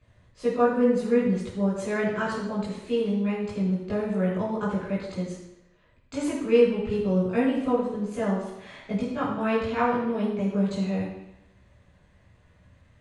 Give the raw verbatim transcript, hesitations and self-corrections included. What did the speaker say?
Sir Godwin's rudeness towards her and utter want of feeling ranked him with Dover and all other creditors. Disagreeable people who only thought of themselves and did not mind how annoying they were to her.